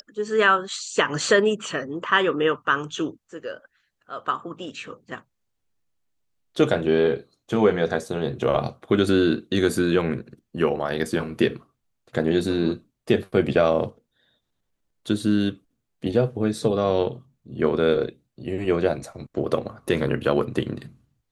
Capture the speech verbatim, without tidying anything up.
就是要想深一层，它有没有帮助这个呃保护地球这样。就感觉就我也没有太深入研究啊，不过就是一个是用油嘛，一个是用电嘛，感觉就是电会比较就是比较不会受到油的，因为油价很常波动嘛，电感觉比较稳定一点。